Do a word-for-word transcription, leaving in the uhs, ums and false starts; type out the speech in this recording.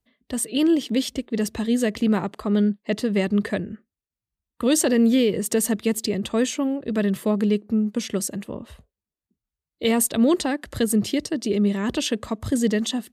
das ähnlich wichtig wie das Pariser Klimaabkommen hätte werden können. Größer denn je ist deshalb jetzt die Enttäuschung über den vorgelegten Beschlussentwurf. Erst am Montag präsentierte die emiratische C O P-Präsidentschaft